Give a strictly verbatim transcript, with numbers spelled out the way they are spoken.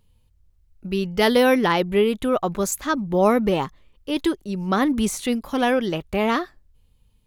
বিদ্যালয়ৰ লাইব্ৰেৰীটোৰ অৱস্থা বৰ বেয়া। এইটো ইমান বিশৃংখল আৰু লেতেৰা।